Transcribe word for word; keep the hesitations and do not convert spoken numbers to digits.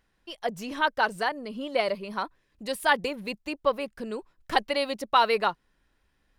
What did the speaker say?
ਅਸੀਂ ਅਜਿਹਾ ਕਰਜ਼ਾ ਨਹੀਂ ਲੈ ਰਹੇ ਹਾਂ ਜੋ ਸਾਡੇ ਵਿੱਤੀ ਭਵਿੱਖ ਨੂੰ ਖ਼ਤਰੇ ਵਿੱਚ ਪਾਵੇਗਾ!